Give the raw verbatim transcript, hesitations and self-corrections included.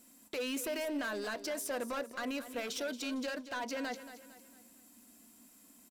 टेयसेरे नाल्लाचें सरबत आनी फ्रेशो जिंजर ताजें नाशिल्ले.